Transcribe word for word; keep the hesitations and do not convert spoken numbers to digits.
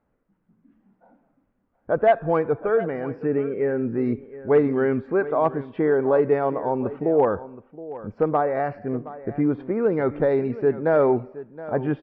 At that point, the third man sitting in the waiting room slipped off his chair and lay down on the floor. And somebody asked him if he was feeling okay, and he said, "No, I just